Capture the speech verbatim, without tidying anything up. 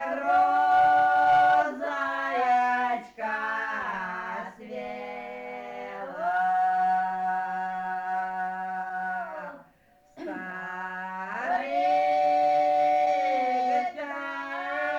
Розаячка свела, старый